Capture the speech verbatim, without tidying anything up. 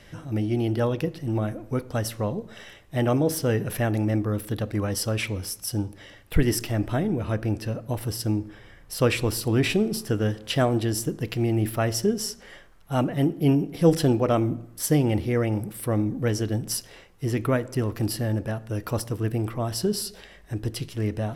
I'm a union delegate in my workplace role, and I'm also a founding member of the W A Socialists. And through this campaign, we're hoping to offer some socialist solutions to the challenges that the community faces. Um, and in Hilton, what I'm seeing and hearing from residents is a great deal of concern about the cost of living crisis, and particularly about